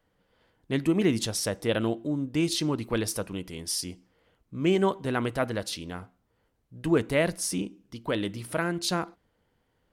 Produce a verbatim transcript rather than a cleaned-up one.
Nel duemiladiciassette erano un decimo di quelle statunitensi, meno della metà della Cina, due terzi di quelle di Francia